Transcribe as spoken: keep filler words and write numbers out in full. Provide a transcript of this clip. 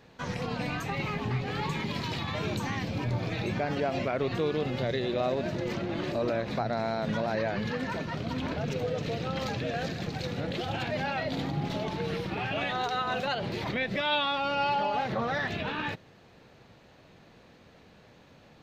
Ikan yang baru turun dari laut oleh para nelayan.